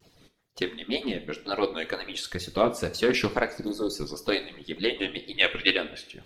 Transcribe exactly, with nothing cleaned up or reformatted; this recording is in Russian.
Тем не менее, международная экономическая ситуация все еще характеризуется застойными явлениями и неопределенностью.